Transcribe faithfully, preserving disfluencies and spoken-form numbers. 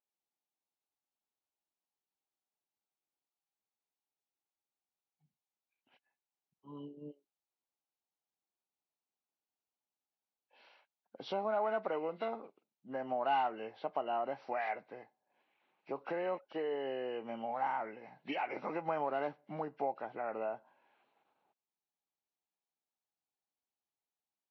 Mm, Esa es una buena pregunta. Memorable, esa palabra es fuerte. Yo creo que memorable. Diablo, yo creo que memorable es muy pocas, la verdad.